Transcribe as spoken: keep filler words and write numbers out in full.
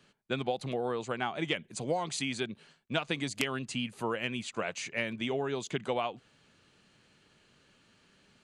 than the Baltimore Orioles right now. And again, it's a long season. Nothing is guaranteed for any stretch. And the Orioles could go out